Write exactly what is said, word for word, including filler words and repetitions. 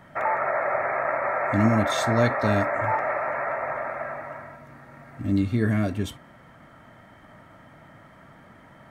And I'm going to select that, and you hear how it just